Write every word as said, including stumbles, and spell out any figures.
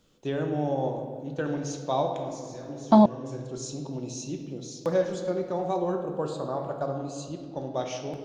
termo intermunicipal que nós fizemos, formamos entre os cinco municípios, foi reajustando então o valor proporcional para cada município, como baixou